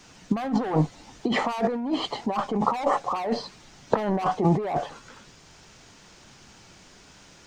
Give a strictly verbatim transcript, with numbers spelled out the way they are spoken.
Mein Sohn, ich frage nicht nach dem Kaufpreis, sondern nach dem Wert.